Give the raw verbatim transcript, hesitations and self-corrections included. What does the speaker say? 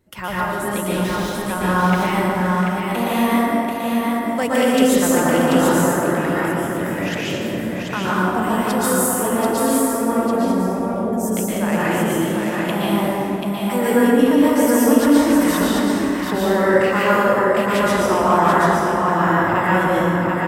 Couches thinking about and, and like I just like I just um but I just like just want anxiety and and I like maybe have so much compassion for how anxious all are.